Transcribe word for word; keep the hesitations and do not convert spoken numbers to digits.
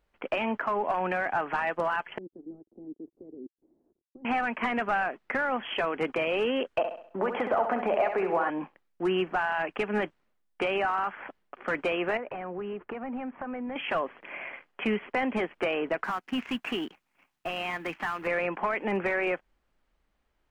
and co-owner of Viable Options of North Kansas City. We're having kind of a girls' show today, which is open to everyone. We've uh, given the day off for David, and we've given him some initials to spend his day. They're called P C T, and they sound very important and very